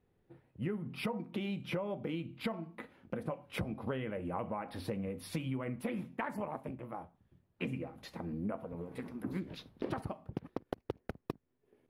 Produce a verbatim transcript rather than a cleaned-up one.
You chunky, chubby chunk. But it's not chunk, really. I'd like to sing it C U N T. That's what I think of her. Idiot. Just enough of the... Shut up.